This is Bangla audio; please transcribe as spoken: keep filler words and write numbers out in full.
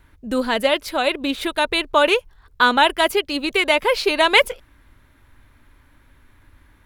দুহাজার ছয়ের বিশ্বকাপের পরে আমার কাছে টিভিতে দেখা সেরা ম্যাচ